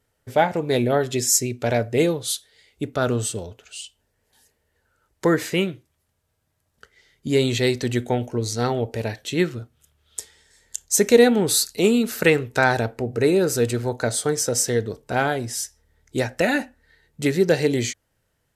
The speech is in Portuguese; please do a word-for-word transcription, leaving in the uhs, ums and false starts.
levar o melhor de si para Deus e para os outros. Por fim, e em jeito de conclusão operativa, se queremos enfrentar a pobreza de vocações sacerdotais e até de vida religiosa,